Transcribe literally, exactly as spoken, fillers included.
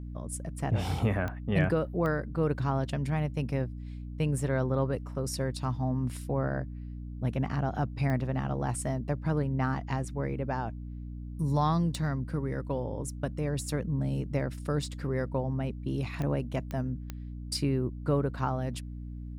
et cetera. Yeah, yeah. And go, or go to college. I'm trying to think of things that are a little bit closer to home for like an adult, a parent of an adolescent. They're probably not as worried about long-term career goals, but they're certainly, their first career goal might be, how do I get them to go to college?